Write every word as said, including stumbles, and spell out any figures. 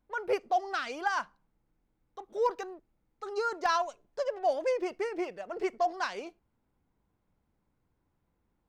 มันผิดตรงไหนล่ะก็พูดกันต้องยืดยาวก็จะมาบอกว่าพี่ผิดพี่ผิดอ่ะมันผิดตรงไหน